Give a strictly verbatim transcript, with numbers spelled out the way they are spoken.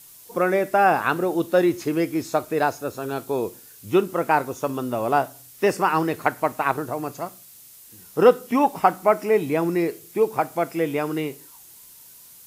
प्रणेता हाम्रो उत्तरी छिमेकी शक्ति राष्ट्रसँगको जुन प्रकारको सम्बन्ध होला त्यसमा आउने खटपट त आफ्नो ठाउँमा छ र त्यो खटपटले ल्याउने त्यो खटपटले ल्याउने